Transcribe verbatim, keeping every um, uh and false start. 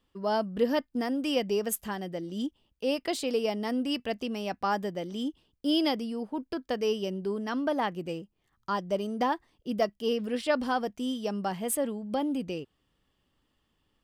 ವ ಬೃಹತ್ ನಂದಿಯ ದೇವಸ್ಥಾನದಲ್ಲಿ ಏಕಶಿಲೆಯ ನಂದಿ ಪ್ರತಿಮೆಯ ಪಾದದಲ್ಲಿ ಈ ನದಿಯು ಹುಟ್ಟುತ್ತದೆ ಎಂದು ನಂಬಲಾಗಿದೆ, ಆದ್ದರಿಂದ ಇದಕ್ಕೆ ವೃಷಭಾವತಿ ಎಂಬ ಹೆಸರು ಬಂದಿದೆ.